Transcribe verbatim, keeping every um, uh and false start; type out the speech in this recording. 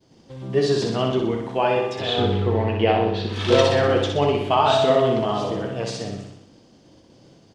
This is an Underwood Quiet Tab Corona Galaxy Terra twenty-five Sterling model S M